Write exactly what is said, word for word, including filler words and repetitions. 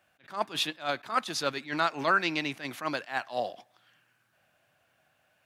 accomplish, uh, conscious of it, you're not learning anything from it at all.